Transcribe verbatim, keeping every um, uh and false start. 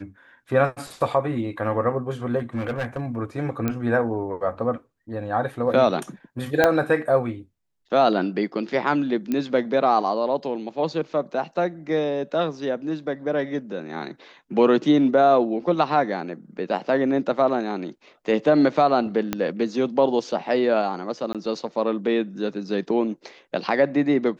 في ناس صحابي كانوا جربوا البوش بول ليج من غير ما يهتموا بالبروتين، ما كانوش بيلاقوا، يعتبر يعني عارف اللي هو ايه، فعلا مش بيلاقوا نتائج قوي. فعلا بيكون في حمل بنسبة كبيرة على العضلات والمفاصل، فبتحتاج آه، تغذية بنسبة كبيرة جدا يعني، بروتين بقى وكل حاجة يعني. بتحتاج ان انت فعلا يعني تهتم فعلا بال... بالزيوت برضه الصحية، يعني مثلا زي صفار البيض، زيت الزيتون. الحاجات دي دي بت-